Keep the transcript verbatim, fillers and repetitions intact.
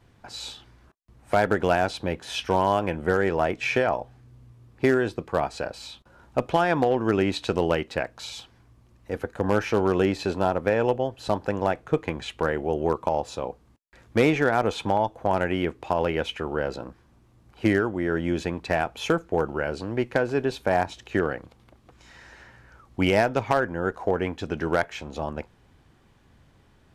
Fiberglass makes strong and very light shell. Here is the process. Apply a mold release to the latex. If a commercial release is not available, something like cooking spray will work also. Measure out a small quantity of polyester resin. Here we are using Tap surfboard resin because it is fast curing. We add the hardener according to the directions on the